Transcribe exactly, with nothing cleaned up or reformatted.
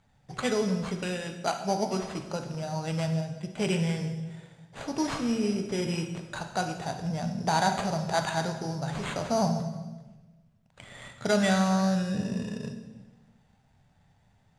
새로운 음식을 마, 먹어볼 수 있거든요. 왜냐면 이태리는 소도시들이 각각이 다 그냥 나라처럼 다 다르고 맛있어서. 그러면